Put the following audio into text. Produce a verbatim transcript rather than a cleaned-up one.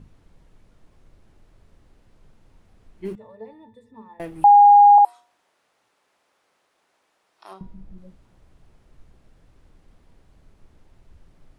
انت قليل ما بتسمع عربي. اه